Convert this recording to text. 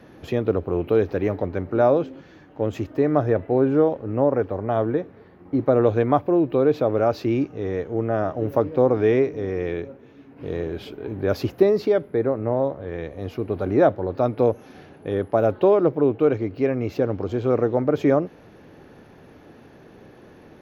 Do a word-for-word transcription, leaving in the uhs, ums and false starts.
por ciento de los productores estarían contemplados con sistemas de apoyo no retornable, y para los demás productores habrá sí eh, una, un factor de, eh, eh, de asistencia, pero no eh, en su totalidad. Por lo tanto, eh, para todos los productores que quieran iniciar un proceso de reconversión,